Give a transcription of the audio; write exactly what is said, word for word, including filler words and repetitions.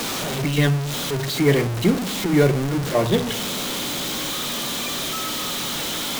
V M C R M due to your new project.